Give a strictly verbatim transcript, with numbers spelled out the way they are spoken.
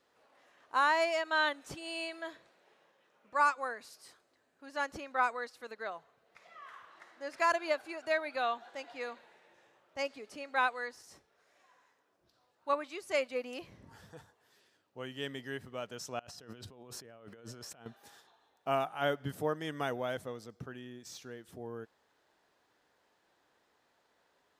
I am on Team Bratwurst. Who's on Team Bratwurst for the grill? There's got to be a few. There we go. Thank you. Thank you, Team Bratwurst. What would you say, J D? Well, you gave me grief about this last service, but we'll see how it goes this time. Uh, I, before me and my wife, I was a pretty straightforward